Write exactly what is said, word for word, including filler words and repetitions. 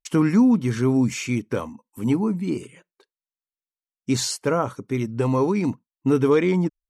что люди, живущие там, в него верят. Из страха перед домовым на дворе не